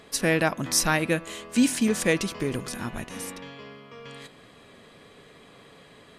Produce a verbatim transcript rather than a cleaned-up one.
Felder und zeige, wie vielfältig Bildungsarbeit ist.